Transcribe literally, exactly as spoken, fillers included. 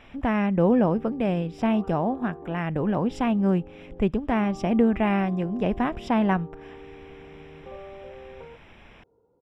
chúng ta đổ lỗi vấn đề sai chỗ hoặc là đổ lỗi sai người thì chúng ta sẽ đưa ra những giải pháp sai lầm.